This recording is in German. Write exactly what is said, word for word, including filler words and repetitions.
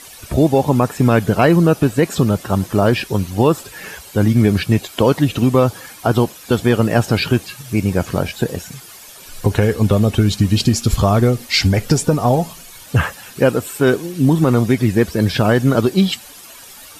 Pro Woche maximal dreihundert bis sechshundert Gramm Fleisch und Wurst. Da liegen wir im Schnitt deutlich drüber. Also das wäre ein erster Schritt, weniger Fleisch zu essen. Okay, und dann natürlich die wichtigste Frage. Schmeckt es denn auch? Ja, das äh, muss man dann wirklich selbst entscheiden. Also ich